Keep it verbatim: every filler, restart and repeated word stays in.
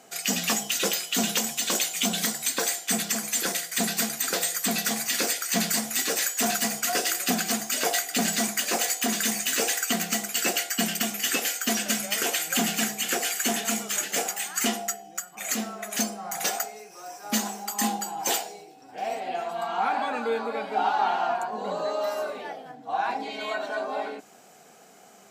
ఎందుకంటే